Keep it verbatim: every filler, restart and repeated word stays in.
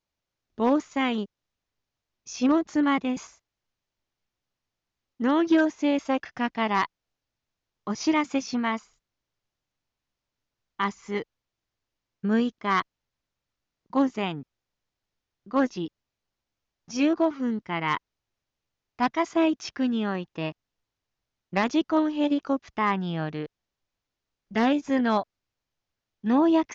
防災。下妻です。農業政策課からお知らせします。明日、むいか、午前ごじじゅうごふんから高西地区において、ラジコンヘリコプターによる大豆の農薬